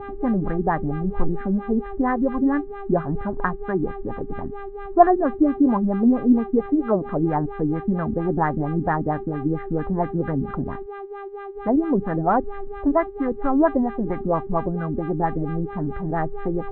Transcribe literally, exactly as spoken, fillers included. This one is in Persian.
که نمره بدنی خودشون حفظ کرده بودن یا هم افزایش داده بودن. ولی نکته که مهمه اینه که پیشروهای افزایش نمره بدنی بعد از زایش رو تجربه میکنن. در این مطالعات فقط سی و چهار درصد گاوها با نمره بدنی کمتر از